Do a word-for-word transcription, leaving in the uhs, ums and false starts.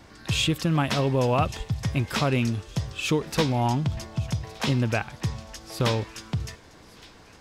shifting my elbow up and cutting short to long in the back. So